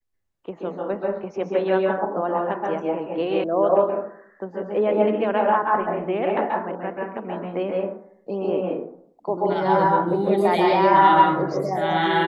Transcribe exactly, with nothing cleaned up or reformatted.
que son pues que siempre llevan como toda la cantidad de que el otro. Entonces ella tiene que ahora aprender a comer prácticamente eh, comida vegetariana, o sea,